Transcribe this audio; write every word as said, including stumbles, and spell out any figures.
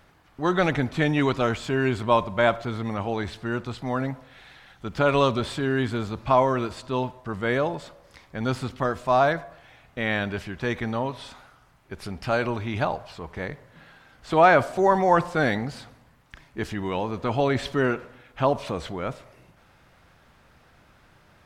We're going to continue with our series about the baptism in the Holy Spirit this morning. The title of the series is The Power That Still Prevails, and this is part five, and if you're taking notes, it's entitled He Helps, okay? So I have four more things, if you will, that the Holy Spirit helps us with.